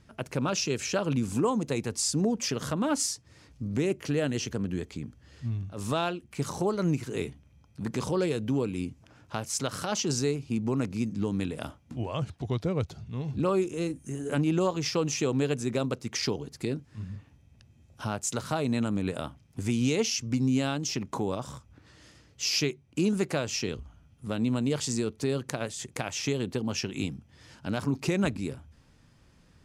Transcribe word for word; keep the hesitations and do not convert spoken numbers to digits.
עד כמה שאפשר לבלום את ההתעצמות של חמאס בכלי הנשק המדויקים. Mm. אבל ככל הנראה, וככל הידוע לי, ההצלחה שזה היא, בוא נגיד, לא מלאה. וואו, יש פה כותרת, נו. לא, אני לא הראשון שאומר את זה גם בתקשורת, כן? Mm-hmm. ההצלחה איננה מלאה. ויש בניין של כוח, שאם וכאשר, ואני מניח שזה יותר כאשר, יותר מאשר אם, אנחנו כן נגיע